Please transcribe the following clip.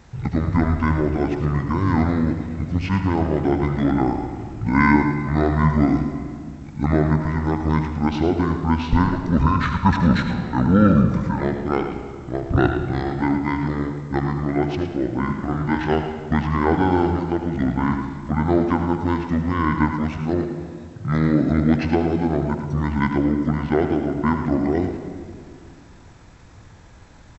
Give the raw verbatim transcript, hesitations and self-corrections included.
Então eu não tenho maldade com ninguém, eu não, não consigo ganhar maldade em dólar. Daí meu amigo, meu amigo pediu minha corrente prensada e emprestei uma corrente de pescoço. É ouro, que é uma prata, uma prata. Daí eu ganhei de um amigo meu lá de São Paulo. Daí pra me deixar coisa ganhada, eu me dar pros outros. Daí falei, não, eu quero minha corrente que eu ganhei. Daí ele falou assim, não, não, eu não vou te dar nada não. Daí porque ele tava alcoolizado, tava bem drogado.